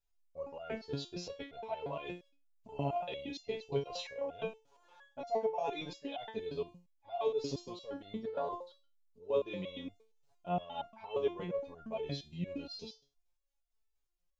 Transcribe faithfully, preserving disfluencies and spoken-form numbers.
or blank to specifically highlight uh, a use case with Australia, and talk about industry activism, how the systems are being developed, what they mean, uh, how the regulatory bodies view the system.